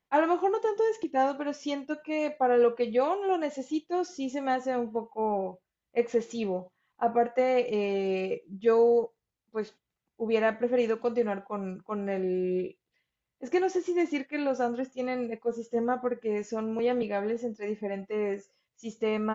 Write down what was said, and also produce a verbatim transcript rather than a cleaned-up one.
A lo mejor no tanto desquitado, pero siento que para lo que yo lo necesito, sí se me hace un poco excesivo. Aparte, eh, yo pues hubiera preferido continuar con, con el... Es que no sé si decir que los Androids tienen ecosistema porque son muy amigables entre diferentes sistemas